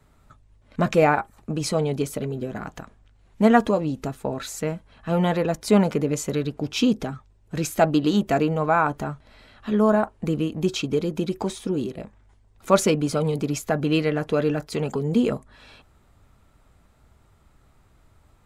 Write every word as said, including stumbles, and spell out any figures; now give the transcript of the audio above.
ma che ha bisogno di essere migliorata. Nella tua vita forse hai una relazione che deve essere ricucita, ristabilita, rinnovata. Allora devi decidere di ricostruire. Forse hai bisogno di ristabilire la tua relazione con Dio.